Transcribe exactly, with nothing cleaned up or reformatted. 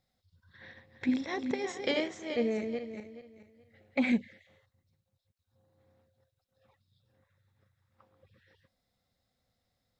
Pilates es, eh,